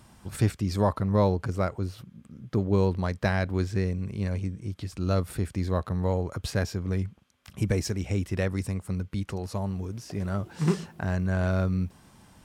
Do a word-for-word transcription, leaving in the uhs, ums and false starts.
fifties rock and roll, because that was the world my dad was in. You know, he he just loved fifties rock and roll obsessively. He basically hated everything from the Beatles onwards, you know. And um,